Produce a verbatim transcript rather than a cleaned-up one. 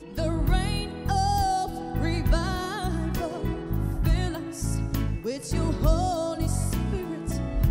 The rain of revival, fill us with your Holy Spirit.